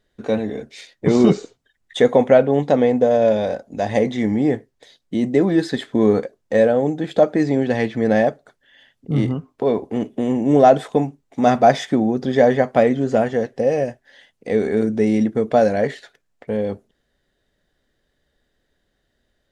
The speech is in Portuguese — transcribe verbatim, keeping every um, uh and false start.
Carregando. Eu tinha comprado um também da, da Redmi e deu isso, tipo, era um dos topzinhos da Redmi na época. E, Uhum. pô, um, um, um lado ficou mais baixo que o outro, já, já parei de usar, já até eu, eu dei ele pro meu padrasto pra,